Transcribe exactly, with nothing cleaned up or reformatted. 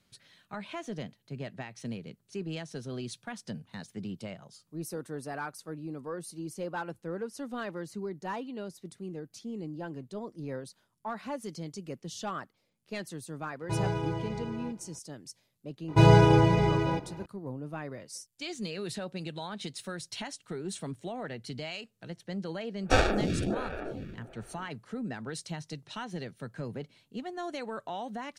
are hesitant to get vaccinated. CBS's Elise Preston has the details. Researchers at Oxford University say about a third of survivors who were diagnosed between their teen and young adult years are hesitant to get the shot. Cancer survivors have weakened immune systems, making them more vulnerable to the coronavirus. Disney was hoping to launch its first test cruise from Florida today, but it's been delayed until next month after five crew members tested positive for COVID, even though they were all vaccinated.